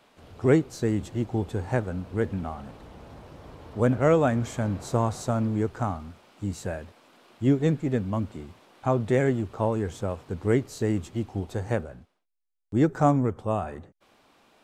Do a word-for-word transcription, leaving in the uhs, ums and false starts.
Great Sage equal to heaven written on it. When Erlang Shen saw Sun Wukong, he said, "You impudent monkey, how dare you call yourself the Great Sage equal to heaven?" Wukong replied,